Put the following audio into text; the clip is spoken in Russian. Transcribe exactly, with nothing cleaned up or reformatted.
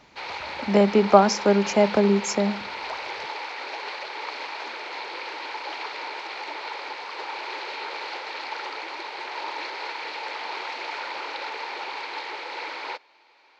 baby bass выручай полиция